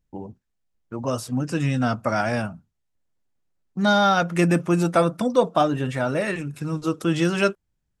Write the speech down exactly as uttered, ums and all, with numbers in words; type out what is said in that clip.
Pô, eu gosto muito de ir na praia. Não, é porque depois eu tava tão dopado de antialérgico que nos outros dias eu já